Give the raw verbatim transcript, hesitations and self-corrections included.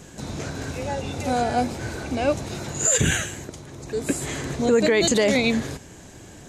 Uh, nope. Just you look great today. Dream.